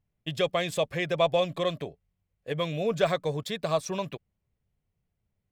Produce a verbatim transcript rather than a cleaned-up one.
ନିଜ ପାଇଁ ସଫେଇ ଦେବା ବନ୍ଦ କରନ୍ତୁ ଏବଂ ମୁଁ ଯାହା କହୁଛି ତାହା ଶୁଣନ୍ତୁ।